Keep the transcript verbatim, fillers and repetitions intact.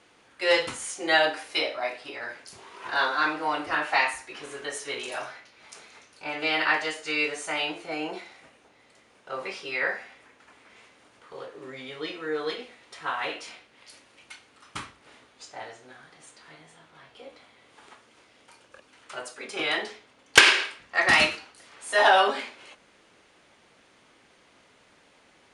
good snug fit right here. Uh, I'm going kind of fast because of this video. And then I just do the same thing over here. Pull it really, really tight. That is not as tight as I like it. Let's pretend. Okay, so